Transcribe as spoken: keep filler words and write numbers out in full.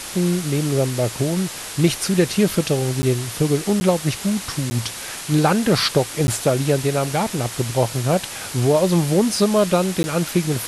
neben unserem Balkon nicht zu der Tierfütterung, die den Vögeln unglaublich gut tut, einen Landestock installieren, den er im Garten abgebrochen hat, wo er aus dem Wohnzimmer dann den anfliegenden